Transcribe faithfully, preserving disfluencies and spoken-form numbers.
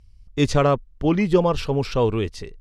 এছাড়া পলি জমার সমস্যাও রয়েছে।